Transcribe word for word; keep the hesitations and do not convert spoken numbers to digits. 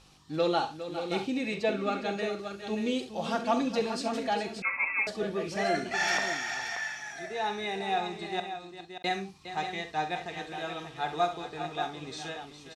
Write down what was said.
ললা এইখিনি ৰিজাল্ট লোৱাৰ কাৰণে তুমি অহা কামিং জেনাৰেশ্যনৰ কাৰণে কৰিব বিচাৰা নে যদি আমি এনে যদি এম থাকে টাৰ্গেট থাকে যদি আমি হাৰ্ড ওয়ার্ক কৰো তেনহলে আমি নিশ্চয়